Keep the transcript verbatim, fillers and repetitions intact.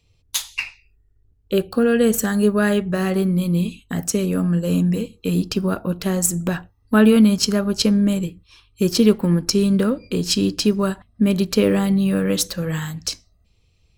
Ekkolola esangibwayo ebbaala ennene ate ey'omulembe eyitibwa Otaziba. Waliyo n'ekirabo ky'emmere ekiri ku mutindo ekiyitibwa Mediterranean Restaurant.